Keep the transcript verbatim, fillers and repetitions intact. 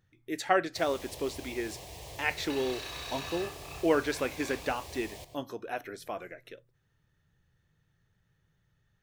It's hard to tell if it's supposed to be his actual uncle or just like his adopted uncle after his father got killed.